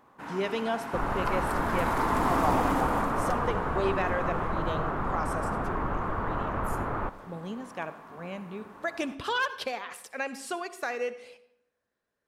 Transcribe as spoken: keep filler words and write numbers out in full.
giving us the biggest gift of all. Something way better than eating processed food ingredients. Melina's got a brand new frickin' podcast, and I'm so excited.